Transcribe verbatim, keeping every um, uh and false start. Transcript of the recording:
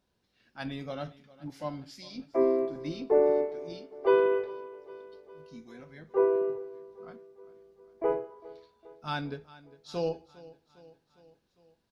And then you're gonna move from C to D to E. Keep going up here. Right? And so